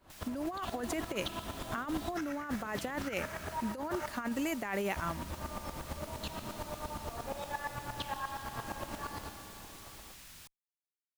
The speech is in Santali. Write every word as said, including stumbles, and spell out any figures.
ᱱᱚᱣᱟ ᱚᱡᱮᱛᱮ ᱟᱢᱦᱚᱸ ᱱᱚᱣᱟ ᱵᱟᱡᱟᱨ ᱨᱮ ᱫᱚᱱ ᱠᱷᱟᱫᱽᱞᱮ ᱫᱟᱲᱮᱭᱟᱜᱼᱟᱢ ᱾